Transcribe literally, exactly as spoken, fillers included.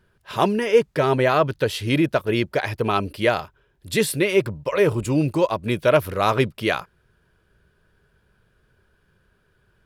ہم نے ایک کامیاب تشہیری تقریب کا اہتمام کیا جس نے ایک بڑے ہجوم کو اپنی طرف راغب کیا۔